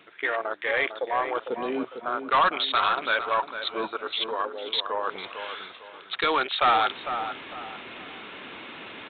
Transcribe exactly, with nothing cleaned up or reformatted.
here on our gate, along with the new uh, garden sign that welcomes visitors to our rose garden. Let's go inside.